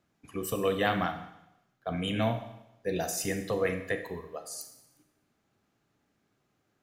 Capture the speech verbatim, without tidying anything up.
Incluso lo llaman Camino de las ciento veinte curvas.